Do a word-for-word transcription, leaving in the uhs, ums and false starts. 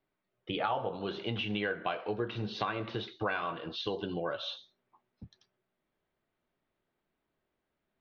The album was engineered by Overton Scientist Brown and Sylvan Morris.